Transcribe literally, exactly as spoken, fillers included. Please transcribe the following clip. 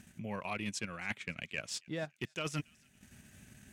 more audience interaction, I guess. Yeah. It doesn't